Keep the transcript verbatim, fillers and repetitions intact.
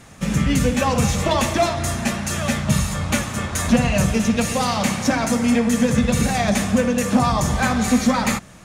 Even though it's fucked up. Damn, into the fall. Time for me to revisit the past. Women in cars, albums to drop.